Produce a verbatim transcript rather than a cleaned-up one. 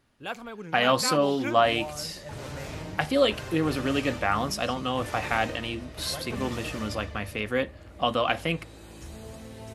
I also liked... I feel like there was a really good balance. I don't know if I had any single mission was like my favorite, although I think